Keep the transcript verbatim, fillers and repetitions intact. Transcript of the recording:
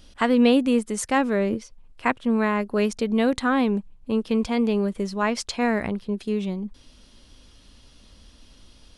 Having made these discoveries, Captain Wragg wasted no time in contending with his wife's terror and confusion.